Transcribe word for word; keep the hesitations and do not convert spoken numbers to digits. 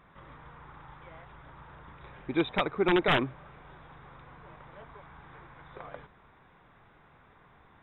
Yeah. You just cut a quid on a gun?